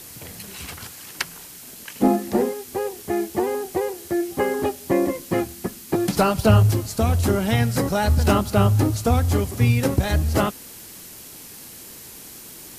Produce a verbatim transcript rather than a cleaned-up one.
Stomp, stomp, start your hands a clap. Stomp, stomp, start your feet a pat. Stomp.